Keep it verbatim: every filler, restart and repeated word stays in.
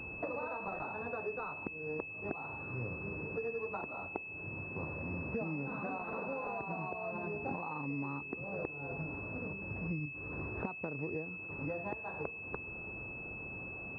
tambah tak? Tangan tak dekat. Ya pak. Boleh tu tambah. Ya. Lama. Sabar bu ya. Ya saya takut.